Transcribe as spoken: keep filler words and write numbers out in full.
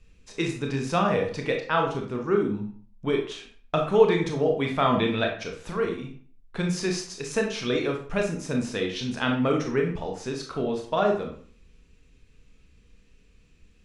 is the desire to get out of the room, which, according to what we found in Lecture three, consists essentially of present sensations and motor impulses caused by them.